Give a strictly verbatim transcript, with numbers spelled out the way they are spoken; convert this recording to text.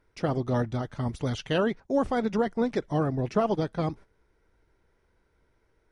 travelguard.com slash carry, or find a direct link at rmworldtravel dot com.